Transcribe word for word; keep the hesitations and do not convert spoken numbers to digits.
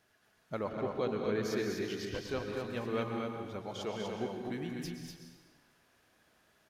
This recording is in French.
Alors pourquoi ne pas laisser le législateur définir le hameau? Nous avancerions beaucoup plus vite.